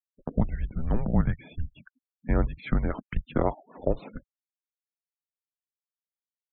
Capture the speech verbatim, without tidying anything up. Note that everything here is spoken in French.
produit de nombreux lexiques et un dictionnaire picard français.